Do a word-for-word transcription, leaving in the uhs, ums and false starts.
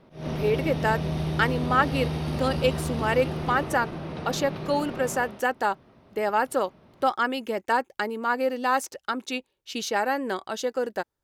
भेट घेतात आनी मागीर थंय एक सुमार एक पांचाक अशें कौल प्रसाद जाता देवाचो तो आमी घेतात आनी मागीर लास्ट आमची शिशारान्न अशें करता